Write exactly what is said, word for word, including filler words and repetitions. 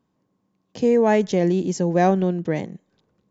K Y Jelly is a well known brand